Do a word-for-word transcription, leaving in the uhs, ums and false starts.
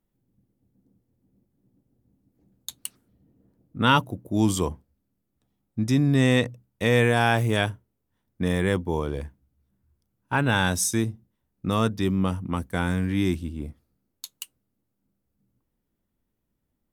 N'akụkụ ụzọ, ndị na-ere ahịa na-ere bole a na-asị na ọ dị mma maka nri ehihie.